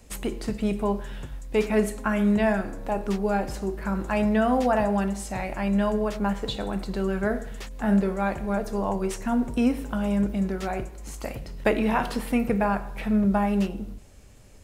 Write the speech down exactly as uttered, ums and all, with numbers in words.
speak to people, because I know that the words will come. I know what I want to say. I know what message I want to deliver, and the right words will always come if I am in the right state. But you have to think about combining